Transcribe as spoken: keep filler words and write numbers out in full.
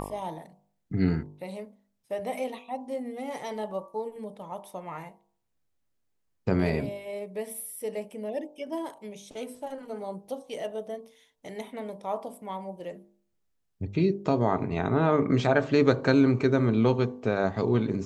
فعلا. امم. فاهم؟ فده إلى حد ما أنا بكون متعاطفة معاه. تمام. إيه بس لكن غير كده مش شايفة إن منطقي أبدا إن احنا نتعاطف مع مجرم. أكيد طبعا، يعني أنا مش عارف ليه بتكلم كده من لغة آه، حقوق الإنسان.